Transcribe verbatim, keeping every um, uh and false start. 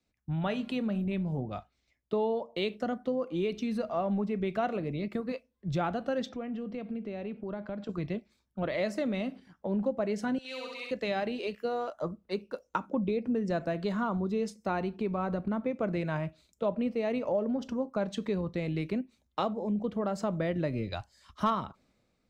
मई के महीने में होगा। तो एक तरफ तो ये चीज़ मुझे बेकार लग रही है, क्योंकि ज़्यादातर स्टूडेंट जो थे अपनी तैयारी पूरा कर चुके थे, और ऐसे में उनको परेशानी ये होती है कि तैयारी एक एक आपको डेट मिल जाता है कि हाँ मुझे इस तारीख के बाद अपना पेपर देना है, तो अपनी तैयारी ऑलमोस्ट वो कर चुके होते हैं, लेकिन अब उनको थोड़ा सा बैड लगेगा। हाँ,